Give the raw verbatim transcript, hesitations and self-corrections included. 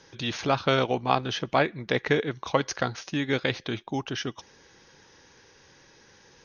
Die flache romanische Balkendecke im Kreuzgangstil gerecht durch gotische